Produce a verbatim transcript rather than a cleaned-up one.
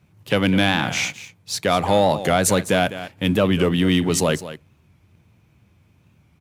Kevin Nash, Scott Hall, guys like that in W W E was like,